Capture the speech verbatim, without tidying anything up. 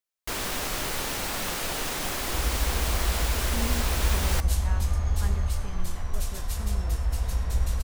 Understanding that what they're coming with